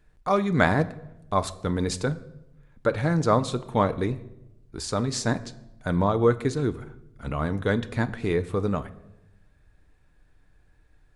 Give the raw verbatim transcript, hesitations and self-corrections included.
"Are you mad?" asked the minister. But Hans answered quietly, "The sun is set, and my work is over, and I am going to camp here for the night."